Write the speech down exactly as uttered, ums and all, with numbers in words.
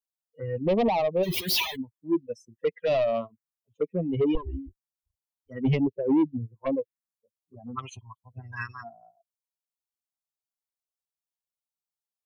اللغة العربية الفصحى المفروض، بس الفكرة الفكرة إن هي إيه، يعني هي بتأيدني غلط. يعني أنا مش المفروض إن أنا